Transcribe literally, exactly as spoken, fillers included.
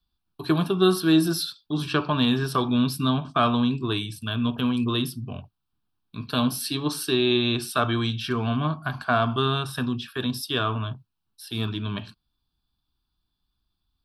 Porque muitas das vezes os japoneses, alguns não falam inglês, né? Não tem um inglês bom. Então, se você sabe o idioma, acaba sendo um diferencial, né? Sim, ali no mercado.